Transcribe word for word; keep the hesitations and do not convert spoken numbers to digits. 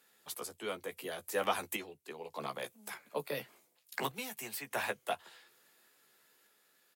vasta se työntekijä, että siellä vähän tihutti ulkona vettä. Okei. Okay. Mutta mietin sitä, että